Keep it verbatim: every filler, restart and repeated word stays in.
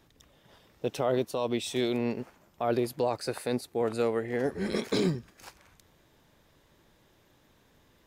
The targets I'll be shooting are these blocks of fence boards over here.